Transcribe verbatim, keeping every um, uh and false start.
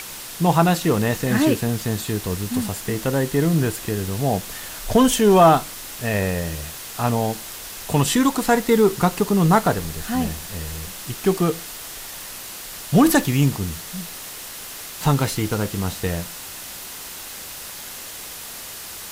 の話をね、先週、はい、先々週とずっとさせていただいているんですけれども、うん、今週は、えー、あのこの収録されている楽曲の中でもですね、はい、えー、いっきょく森崎ウィンクに参加していただきまして、